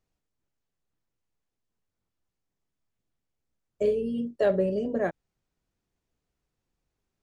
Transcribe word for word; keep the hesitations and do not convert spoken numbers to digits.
Eita, bem lembrado.